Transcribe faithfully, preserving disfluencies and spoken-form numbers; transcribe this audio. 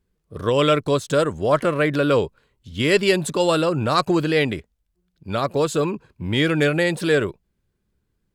Roller coaster, water రైడ్లలో ఏది ఎంచుకోవాలో నాకు వదిలేయండి, నా కోసం మీరు నిర్ణయించలేరు.